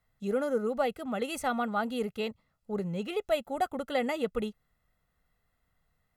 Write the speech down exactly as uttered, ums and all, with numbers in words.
இருநூறு ரூபாய்க்கு மளிகை சாமான் வாங்கியிருக்கேன், ஒரு நெகிழிப் பை கூட குடுக்கலன்னா எப்படி?